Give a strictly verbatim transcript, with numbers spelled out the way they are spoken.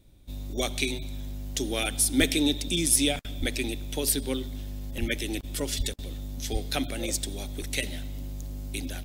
working towards making it easier, making it possible, and making it profitable for companies to work with Kenya in that